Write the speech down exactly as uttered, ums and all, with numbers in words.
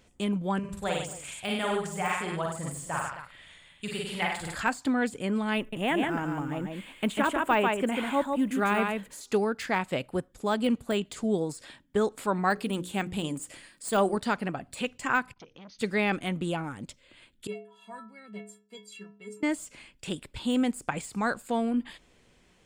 in one place and know exactly what's in stock. You can connect with customers inline and, and online. online. And Shopify, and Shopify is going to help you drive store traffic with plug-and-play tools built for marketing campaigns. So we're talking about TikTok to Instagram and beyond. Get hardware that fits your business. Take payments by smartphone.